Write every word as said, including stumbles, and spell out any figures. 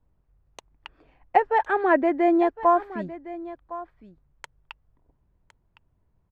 Eƒe amadede nye kɔfi.